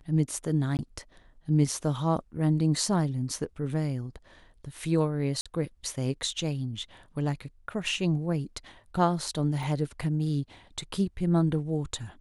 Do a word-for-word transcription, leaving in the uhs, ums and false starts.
Amidst the night, amidst the heart-rending silence that prevailed, the furious grips they exchanged were like a crushing weight cast on the head of Camille to keep him under water,